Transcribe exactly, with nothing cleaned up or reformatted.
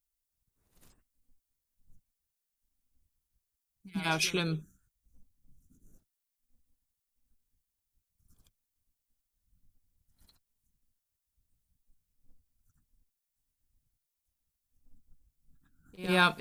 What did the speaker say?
Ja, schlimm. Ja,